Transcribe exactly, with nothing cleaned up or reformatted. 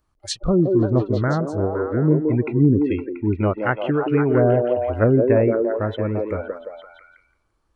I suppose there was not a man or a woman in the community who was not accurately aware of the very day of Craswelly's birth.